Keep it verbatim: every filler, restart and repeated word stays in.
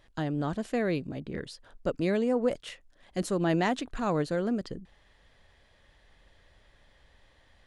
I am not a fairy, my dears, but merely a witch, and so my magic powers are limited.